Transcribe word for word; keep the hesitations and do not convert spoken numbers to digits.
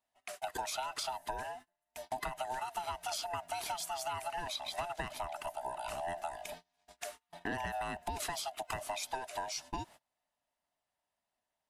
είκοσι έξι ετών που κατηγορείται γιατί συμμετείχε στις διαδηλώσεις. Δεν υπάρχει άλλη κατηγορία, δεν υπάρχει. Η ανεπίθεση του καθεστώτος